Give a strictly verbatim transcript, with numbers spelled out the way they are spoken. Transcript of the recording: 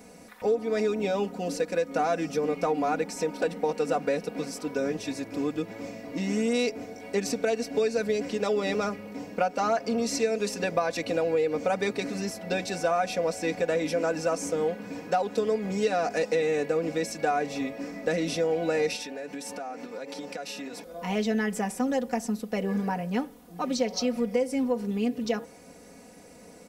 Houve uma reunião com o secretário, Jonathan Almada, que sempre está de portas abertas para os estudantes e tudo. E ele se predispôs a vir aqui na U E M A para estar tá iniciando esse debate aqui na U E M A, para ver o que, que os estudantes acham acerca da regionalização, da autonomia é, é, da universidade da região leste, né, do estado, aqui em Caxias. A regionalização da educação superior no Maranhão, objetivo o desenvolvimento de